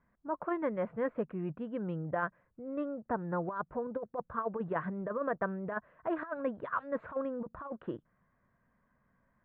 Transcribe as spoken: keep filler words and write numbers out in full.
ꯃꯈꯣꯏꯅ ꯅꯦꯁꯅꯦꯜ ꯁꯦꯀ꯭ꯌꯨꯔꯤꯇꯤꯒꯤ ꯃꯤꯡꯗ ꯅꯤꯡꯇꯝꯅ ꯋꯥ ꯐꯣꯡꯗꯣꯛꯄ ꯐꯥꯎꯕ ꯌꯥꯍꯟꯗꯕ ꯃꯇꯝꯗ ꯑꯩꯍꯥꯛꯅ ꯌꯥꯝꯅ ꯁꯥꯎꯅꯤꯡꯕ ꯐꯥꯎꯈꯤ꯫